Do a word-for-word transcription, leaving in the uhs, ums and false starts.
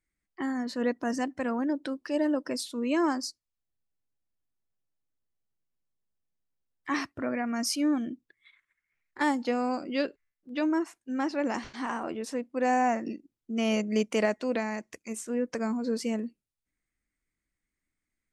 Ah, suele pasar, pero bueno, ¿tú qué era lo que estudiabas? Ah, programación. Ah, yo, yo, yo más, más relajado, yo soy pura li- de literatura, t- estudio trabajo social.